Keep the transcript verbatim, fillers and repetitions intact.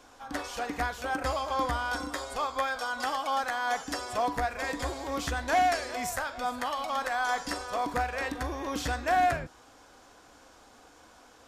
شرکش روان تو باید نارک تو کره دوشنه ایسب مارک تو کره دوشنه